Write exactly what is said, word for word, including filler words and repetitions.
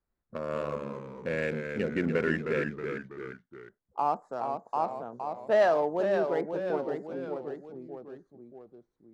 um, and you know, getting better each day. Awesome, awesome, awesome. Phil, what are you grateful for this week?